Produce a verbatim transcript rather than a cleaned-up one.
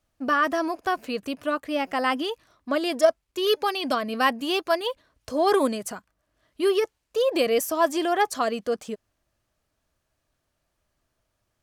बाधामुक्त फिर्ती प्रक्रियाका लागि मैले जति पनि धन्यवाद दिए पनि थोर हुनेछ, यो यति धेरै सजिलो र छरितो थियो।